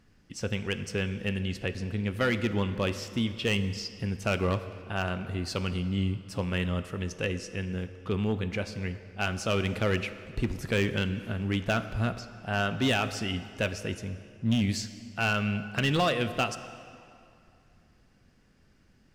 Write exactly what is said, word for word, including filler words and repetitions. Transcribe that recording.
It's, I think, written to him in the newspapers, including a very good one by Steve James in the Telegraph, um, who's someone who knew Tom Maynard from his days in the Glamorgan dressing room. Um, so I would encourage people to go and, and read that, perhaps. Um, but yeah, absolutely devastating news. Um, and in light of that